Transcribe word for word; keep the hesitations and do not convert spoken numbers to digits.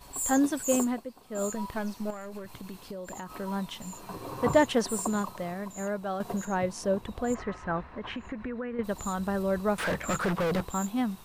Tons of game had been killed, and tons more were to be killed after luncheon. The Duchess was not there, and Arabella contrived so to place herself that she could be waited upon by Lord Rufford, or could wait upon him.